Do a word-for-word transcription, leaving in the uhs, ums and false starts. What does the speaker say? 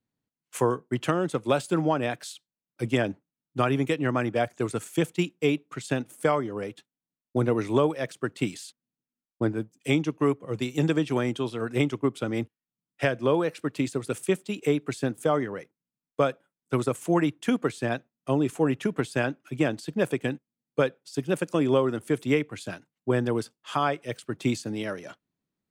For returns of less than one x, again, not even getting your money back, there was a fifty-eight percent failure rate when there was low expertise. When the angel group, or the individual angels, or the angel groups, I mean, had low expertise, there was a fifty-eight percent failure rate. But there was a forty-two percent, only forty-two percent, again, significant, but significantly lower than fifty-eight percent when there was high expertise in the area.